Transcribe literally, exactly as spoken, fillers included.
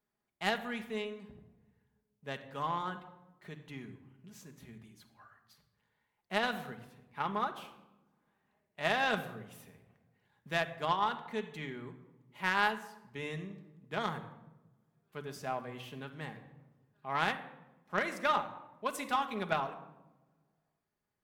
Everything that God could do. Listen to these words. Everything. How much? Everything that God could do has been done for the salvation of men. All right? Praise God. What's he talking about?